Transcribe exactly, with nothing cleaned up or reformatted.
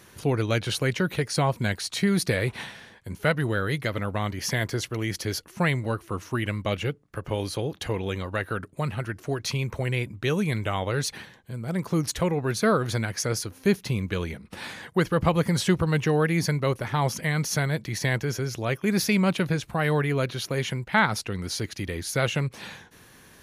Florida legislature kicks off next Tuesday. In February, Governor Ron DeSantis released his Framework for Freedom budget proposal, totaling a record one hundred fourteen point eight billion dollars, and that includes total reserves in excess of fifteen billion dollars. With Republican supermajorities in both the House and Senate, DeSantis is likely to see much of his priority legislation pass during the sixty-day session.